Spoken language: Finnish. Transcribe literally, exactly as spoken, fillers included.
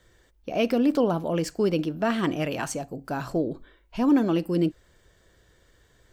Ja eikö Little Love olisi kuitenkin vähän eri asia kuin Gahoo? Hevonen oli kuitenkin